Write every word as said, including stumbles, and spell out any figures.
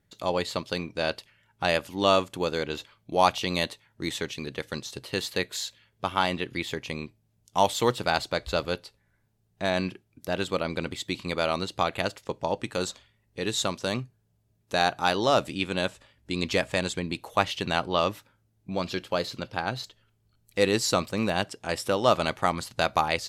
It's always something that I have loved, whether it is watching it, researching the different statistics behind it, researching all sorts of aspects of it. And that is what I'm going to be speaking about on this podcast, football, because it is something that I love, even if being a Jet fan has made me question that love once or twice in the past. It is something that I still love, and I promise that that bias